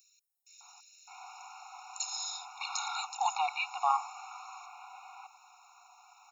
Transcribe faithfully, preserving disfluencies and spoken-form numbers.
Удали два.